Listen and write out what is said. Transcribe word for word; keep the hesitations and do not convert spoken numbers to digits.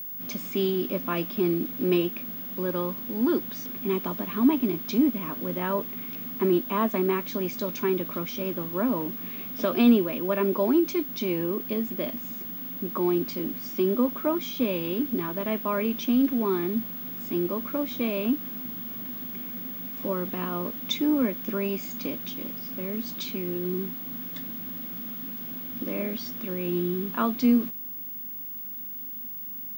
to see if I can make little loops. And I thought, but how am I going to do that without, I mean, as I'm actually still trying to crochet the row. So anyway, what I'm going to do is this. I'm going to single crochet, now that I've already chained one, single crochet for about two or three stitches. There's two, there's three. I'll do